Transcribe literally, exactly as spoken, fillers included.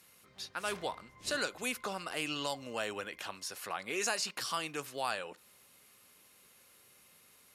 And I won. So look, we've gone a long way when it comes to flying. It is actually kind of wild.